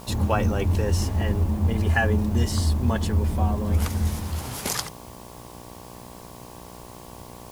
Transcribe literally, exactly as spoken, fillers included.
quite like this, and maybe having this much of a following.